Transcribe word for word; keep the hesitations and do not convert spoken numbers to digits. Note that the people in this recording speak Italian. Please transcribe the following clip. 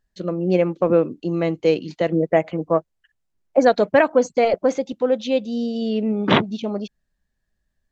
non mi viene proprio in mente il termine tecnico. Esatto, però queste, queste tipologie di, mh, diciamo, di